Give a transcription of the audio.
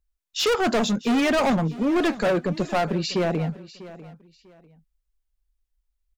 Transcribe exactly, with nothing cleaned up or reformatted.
Sjoch it as in eare om in goede keuken te fabrisearjen.